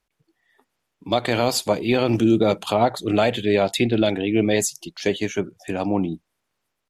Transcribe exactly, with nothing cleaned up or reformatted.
Makeras war Ehrenbürger Prags und leitete jahrzehntelang regelmäßig die Tschechische Philharmonie.